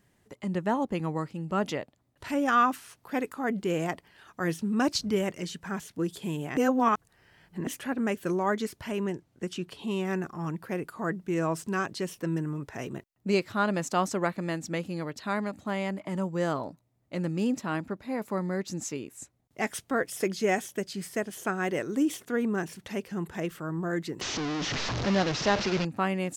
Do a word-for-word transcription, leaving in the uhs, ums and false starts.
and developing a working budget. Pay off credit card debt or as much debt as you possibly can. And let's try to make the largest payment that you can on credit card bills, not just the minimum payment. The Economist also recommends making a retirement plan and a will. In the meantime, prepare for emergencies. Experts suggest that you set aside at least three months of take-home pay for emergencies. Another step to getting financed